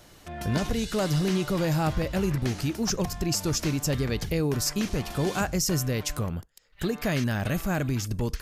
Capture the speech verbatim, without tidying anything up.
Napríklad hliníkové há pé Elitebooky už od tristoštyridsaťdeväť eur s í päť a es es déčkom. Klikaj na refurbished bodka es ká.